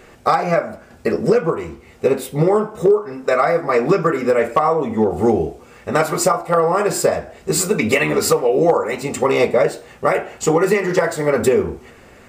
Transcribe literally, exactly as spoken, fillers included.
I have liberty, that it's more important that I have my liberty that I follow your rule. And that's what South Carolina said. This is the beginning of the Civil War in eighteen twenty-eight, guys, right? So what is Andrew Jackson going to do?